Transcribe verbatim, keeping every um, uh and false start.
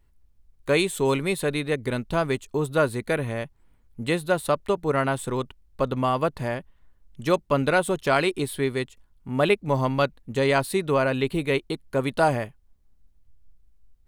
ਕਈ ਸੋਲਵੀਂ ਸਦੀ ਦੇ ਗ੍ਰੰਥਾਂ ਵਿੱਚ ਉਸ ਦਾ ਜ਼ਿਕਰ ਹੈ, ਜਿਸ ਦਾ ਸਭ ਤੋਂ ਪੁਰਾਣਾ ਸਰੋਤ ਪਦਮਾਵਤ ਹੈ, ਜੋ ਪੰਦਰਾਂ ਸੌ ਚਾਲ੍ਹੀ ਈਸਵੀ ਵਿੱਚ ਮਲਿਕ ਮੁਹੰਮਦ ਜਯਾਸੀ ਦੁਆਰਾ ਲਿਖੀ ਗਈ ਇੱਕ ਕਵਿਤਾ ਹੈ।